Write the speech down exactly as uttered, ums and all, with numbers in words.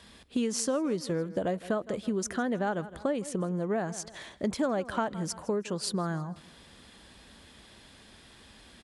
He is so reserved that I felt that he was kind of out of place among the rest until I caught his cordial smile.